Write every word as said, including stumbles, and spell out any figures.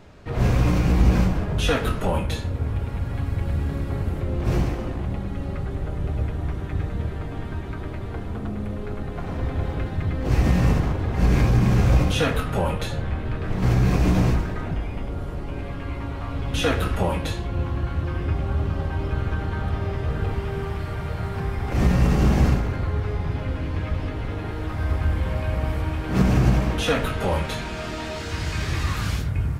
Checkpoint. Checkpoint. Checkpoint. Checkpoint.